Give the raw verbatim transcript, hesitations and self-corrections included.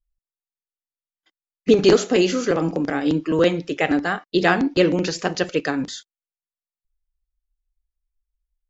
Vint-i-dos països la van comprar, incloent-hi Canadà, Iran i alguns estats africans.